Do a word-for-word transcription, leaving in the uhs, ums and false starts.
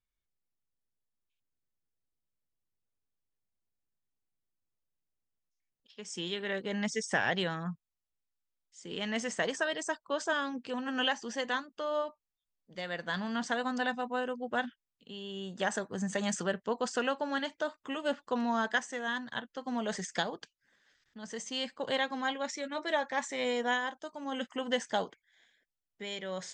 Es que sí, yo creo que es necesario. Sí, es necesario saber esas cosas, aunque uno no las use tanto, de verdad uno no sabe cuándo las va a poder ocupar. Y ya se, se enseñan súper poco, solo como en estos clubes, como acá se dan harto como los scouts. No sé si es, co- era como algo así o no, pero acá se da harto como los clubes de scout. Pero